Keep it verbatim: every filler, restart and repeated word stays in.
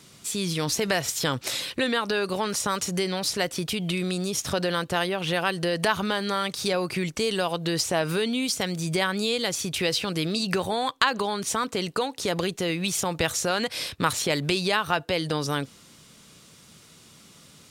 Sébastien. Le maire de Grande-Synthe dénonce l'attitude du ministre de l'Intérieur Gérald Darmanin qui a occulté lors de sa venue samedi dernier la situation des migrants à Grande-Synthe et le camp qui abrite huit cents personnes. Martial Beillard rappelle dans un